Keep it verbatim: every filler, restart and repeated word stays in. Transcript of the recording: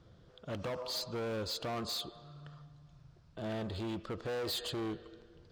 adopts the stance and he prepares to